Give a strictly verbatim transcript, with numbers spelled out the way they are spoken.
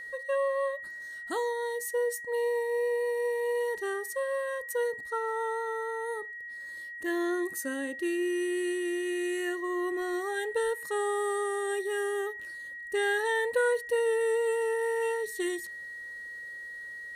Ja, es ist mir das Herz entbrannt. Dank sei dir, o mein Befreier, denn durch dich ich